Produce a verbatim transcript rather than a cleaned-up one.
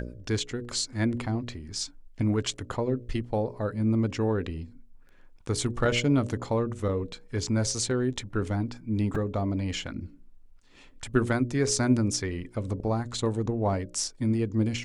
districts, and counties in which the colored people are in the majority, the suppression of the colored vote is necessary to prevent Negro domination, to prevent the ascendancy of the blacks over the whites in the administration